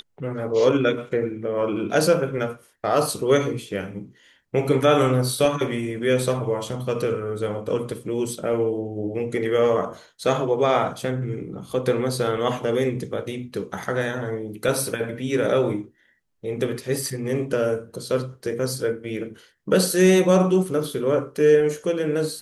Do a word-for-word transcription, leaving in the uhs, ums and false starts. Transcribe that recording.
أنا بقول لك ال- للأسف إحنا في عصر وحش يعني. ممكن فعلا الصاحب يبيع صاحبه عشان خاطر زي ما أنت قلت فلوس، أو ممكن يبيع صاحبه بقى عشان خاطر مثلا واحدة بنت، فدي بتبقى حاجة يعني كسرة كبيرة أوي. أنت بتحس إن أنت كسرت كسرة كبيرة. بس برضه في نفس الوقت مش كل الناس